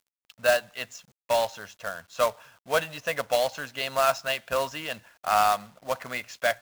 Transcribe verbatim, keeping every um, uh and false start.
that it's Balser's turn. So what did you think of Balser's game last night, Pilsy, and um, what can we expect